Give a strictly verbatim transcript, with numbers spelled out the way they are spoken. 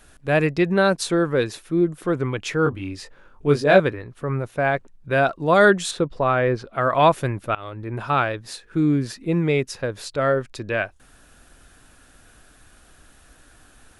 That it did not serve as food for the mature bees was evident from the fact that large supplies are often found in hives whose inmates have starved to death.